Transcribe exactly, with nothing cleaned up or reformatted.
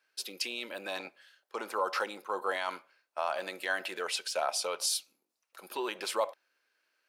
existing team and then put them through our training program uh, and then guarantee their success. So it's completely disruptive